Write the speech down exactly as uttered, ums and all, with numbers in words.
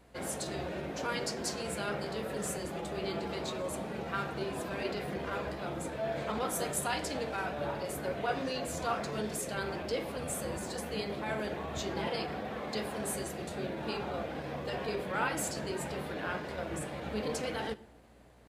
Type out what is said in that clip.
It's to trying to tease out the differences between individuals who have these very different outcomes. And what's exciting about that is that when we start to understand the differences, just the inherent genetic differences between people that give rise to these different outcomes, we can take that